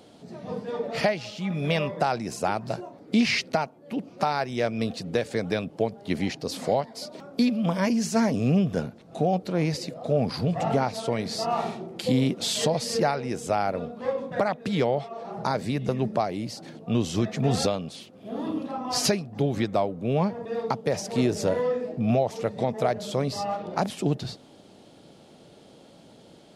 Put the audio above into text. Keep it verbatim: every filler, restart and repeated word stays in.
regimentalizada, estatutariamente defendendo pontos de vista fortes e, mais ainda, contra esse conjunto de ações que socializaram para pior a vida do país nos últimos anos. Sem dúvida alguma, a pesquisa mostra contradições absurdas.